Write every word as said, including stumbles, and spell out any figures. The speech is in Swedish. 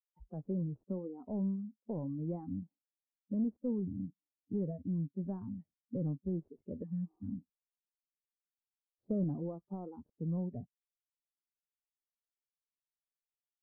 berätta sin historia om och om igen. Men historien lirar inte väl med de fysiska bevisen. Tjejerna åtalas för mordet.